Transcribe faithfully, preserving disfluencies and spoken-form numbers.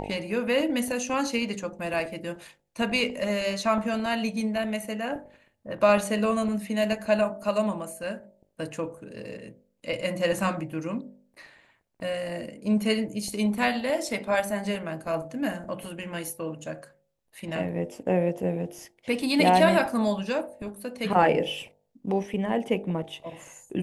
veriyor ve mesela şu an şeyi de çok merak ediyorum. Tabii e, Şampiyonlar Ligi'nden mesela e, Barcelona'nın finale kala- kalamaması da çok e, e- enteresan bir durum. E, Inter'in işte Inter'le şey Paris Saint-Germain kaldı değil mi? otuz bir Mayıs'ta olacak final. Evet, evet, evet. Peki yine iki Yani ayaklı mı olacak yoksa tek mi olacak? hayır. Bu final tek maç. Of.